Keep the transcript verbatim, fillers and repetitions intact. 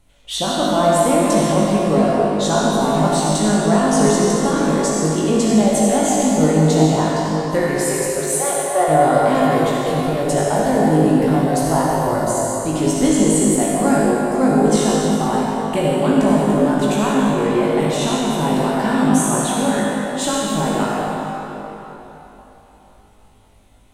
Shopify is there to help you grow. Shopify helps you turn browsers into buyers with the internet's best converting checkout. thirty-six percent better on average compared to other leading commerce platforms. Because businesses that grow, grow with Shopify. Get a one dollar per month trial period at shopify.com slash work. Shopify dot com.